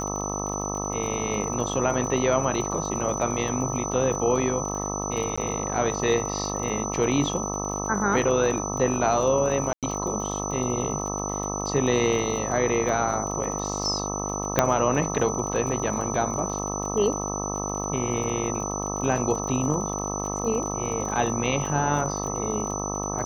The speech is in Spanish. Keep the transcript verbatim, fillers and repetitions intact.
Eh, no solamente lleva mariscos, sino también muslitos de pollo, eh, a veces eh, chorizo. Ajá. Pero del, del lado de mariscos eh, se le agrega pues camarones, creo que ustedes le llaman gambas. Sí. Eh, langostinos. Sí. Eh, almejas, eh,